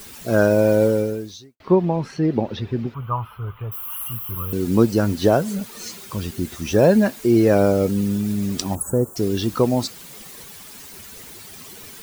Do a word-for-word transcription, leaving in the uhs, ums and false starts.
Euh, j'ai commencé, bon, j'ai fait beaucoup de danse classique et moderne jazz quand j'étais tout jeune, et euh, en fait, j'ai commencé